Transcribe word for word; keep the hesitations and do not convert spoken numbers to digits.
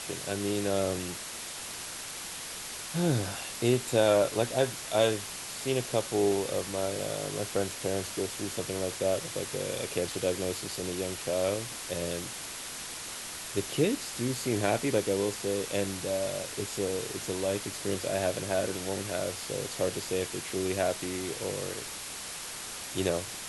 I mean, um, it uh, like I've I've seen a couple of my uh, my friends' parents go through something like that with like a, a cancer diagnosis in a young child, and the kids do seem happy, like I will say, and uh, it's a it's a life experience I haven't had and won't have, so it's hard to say if they're truly happy or you know